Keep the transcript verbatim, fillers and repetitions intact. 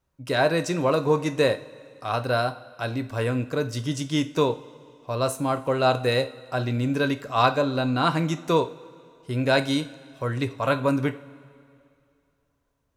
ಗ್ಯಾರೇಜಿನ್ ಒಳಗ್ ಹೋಗಿದ್ದೆ ಆದ್ರ ಅಲ್ಲಿ ಭಯಂಕ್ರ ಜಿಗಿಜಿಗಿ ಇತ್ತು. ಹೊಲಸ್ ಮಾಡ್ಕೊಳ್ಳಾರ್ದೆ ಅಲ್ಲಿ ನಿಂದ್ರಲಿಕ್ ಆಗಲ್ಲನ್ನ ಹಂಗಿತ್ತು, ಹಿಂಗಾಗಿ ಹೊಳ್ಳಿ ಹೊರಗ್ ಬಂದ್ಬಿಟ್.